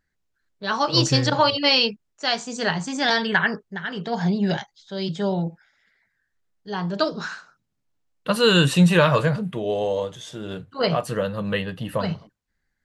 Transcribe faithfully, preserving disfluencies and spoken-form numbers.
然后疫情之后，OK，因为在新西兰，新西兰离哪里哪里都很远，所以就懒得动。但是新西兰好像很多就是大对自然很美的地方对，嘛。